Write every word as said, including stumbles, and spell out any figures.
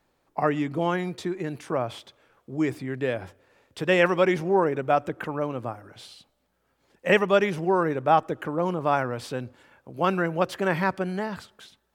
are you going to entrust with your death? Today, everybody's worried about the coronavirus. Everybody's worried about the coronavirus and wondering what's going to happen next.